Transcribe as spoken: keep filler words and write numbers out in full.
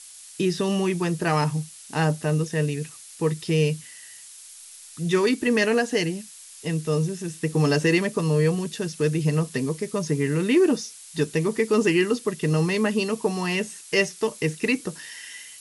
hizo un muy buen trabajo adaptándose al libro, porque yo vi primero la serie, entonces, este, como la serie me conmovió mucho, después dije, no, tengo que conseguir los libros, yo tengo que conseguirlos porque no me imagino cómo es esto escrito.